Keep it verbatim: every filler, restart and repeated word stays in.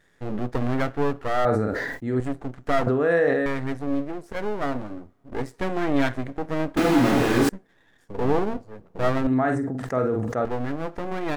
do tamanho da tua casa. E hoje o computador é, é resumido em um celular, mano. Esse tamanho aqui que eu tô falando tua mão. Ou falando mais em computador, o computador mesmo é o tamanho